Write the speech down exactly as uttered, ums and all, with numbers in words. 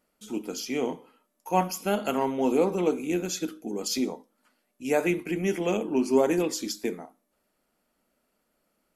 L'explotació consta en el model de la guia de circulació i ha d'imprimir-la l'usuari del sistema.